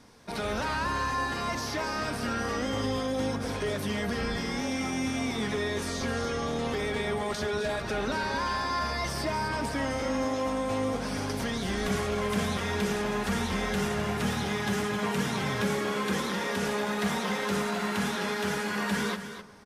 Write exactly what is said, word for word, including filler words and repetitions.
The light shines through. If you believe it's true, baby, won't you let the light shine through for you, for you, for you, for you, for you, for you, for you, for you.